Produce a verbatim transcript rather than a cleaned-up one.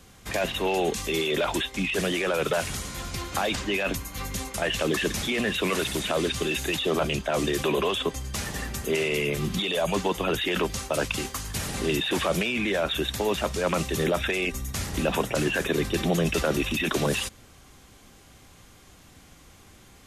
caso eh, la justicia no llegue a la verdad. Hay que llegar a establecer quiénes son los responsables por este hecho lamentable, doloroso, eh, y elevamos votos al cielo para que eh, su familia, su esposa pueda mantener la fe y la fortaleza que requiere un momento tan difícil como este.